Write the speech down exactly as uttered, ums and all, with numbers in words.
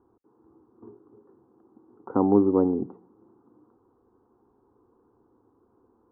Кому звонить?